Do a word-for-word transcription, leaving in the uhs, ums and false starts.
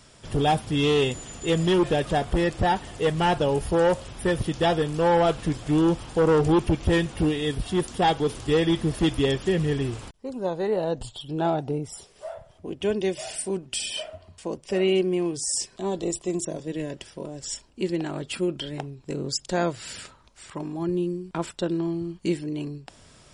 To last year, Emilda Chapeta, a mother of four, says she doesn't know what to do or who to turn to as she struggles daily to feed her family. Things are very hard nowadays. We don't have food for three meals. Nowadays, things are very hard for us. Even our children, they will starve from morning, afternoon, evening.